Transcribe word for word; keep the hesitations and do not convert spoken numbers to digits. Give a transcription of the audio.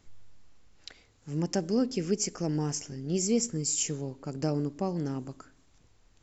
в мотоблоке вытекло масло неизвестно из чего когда он упал набок